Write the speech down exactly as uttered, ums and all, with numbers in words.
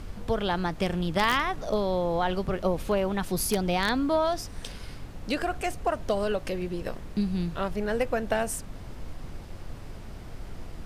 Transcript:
por la maternidad o algo por, o fue una fusión de ambos? Yo creo que es por todo lo que he vivido. Uh-huh. A final de cuentas,